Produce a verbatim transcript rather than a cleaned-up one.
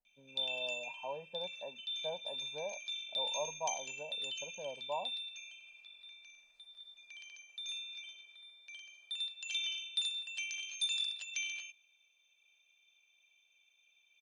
حوالي تلات أج... تلات أجزاء أو أربع أجزاء، يا تلاتة يا أربعة.